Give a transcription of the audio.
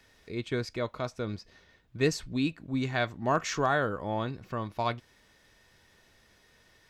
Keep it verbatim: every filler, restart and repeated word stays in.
H O Scale Customs. This week we have Mark Schreier on from Foggy.